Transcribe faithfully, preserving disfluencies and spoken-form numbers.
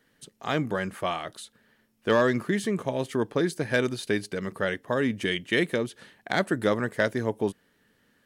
I'm Brent Fox. There are increasing calls to replace the head of the state's Democratic Party, Jay Jacobs, after Governor Kathy Hochul's